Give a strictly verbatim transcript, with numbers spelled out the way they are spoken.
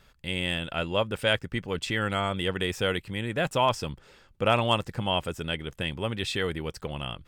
and I love the fact that people are cheering on the Everyday Saturday community. That's awesome, but I don't want it to come off as a negative thing. But let me just share with you what's going on.